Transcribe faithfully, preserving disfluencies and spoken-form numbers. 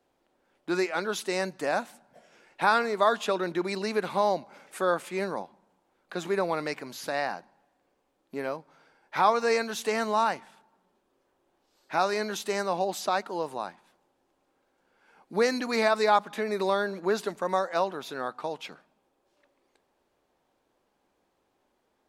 Do they understand death? How many of our children do we leave at home for a funeral? Because we don't want to make them sad. You know? How do they understand life? How do they understand the whole cycle of life? When do we have the opportunity to learn wisdom from our elders in our culture?